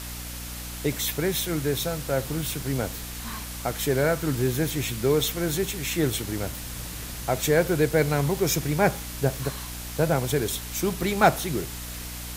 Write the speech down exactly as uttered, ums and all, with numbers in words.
Expresul de Santa Cruz suprimat. Acceleratul de zece și douăsprezece și el suprimat. Acceleratul de Pernambuco suprimat. Da, da, da, da, am înțeles. Suprimat, sigur.